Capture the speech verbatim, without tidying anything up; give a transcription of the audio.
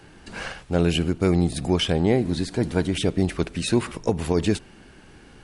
Należy wypełnić zgłoszenie i uzyskać dwadzieścia pięć podpisów w obwodzie.